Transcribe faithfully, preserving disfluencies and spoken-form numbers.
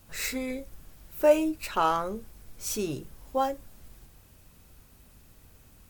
诗非常喜欢。